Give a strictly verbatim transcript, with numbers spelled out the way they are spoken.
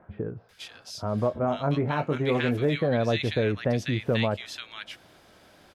Um, but, but on behalf of the organization, I'd like to say thank you so much